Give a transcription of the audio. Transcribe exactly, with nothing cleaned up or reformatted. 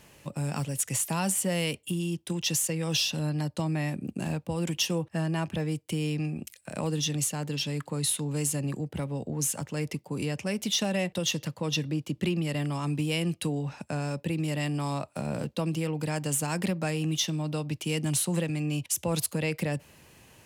atletske staze i tu će se još na tome području napraviti određeni sadržaji koji su vezani upravo uz atletiku i atletičare. To će također biti primjereno ambijentu, primjereno tom dijelu grada Zagreba i mi ćemo dobiti jedan suvremeni sportsko-rekreativni